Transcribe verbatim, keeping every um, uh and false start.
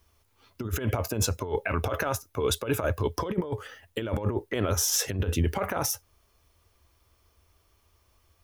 Du kan finde Papstenser på Apple Podcast, på Spotify, på Podimo, eller hvor du ellers henter dine podcasts.